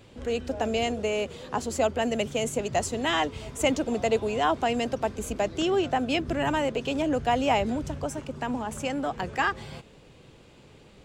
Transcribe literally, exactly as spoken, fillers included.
Proyectos también de, asociados al plan de emergencia habitacional, centro comunitario de cuidados, pavimento participativo y también programa de pequeñas localidades, muchas cosas que estamos haciendo acá.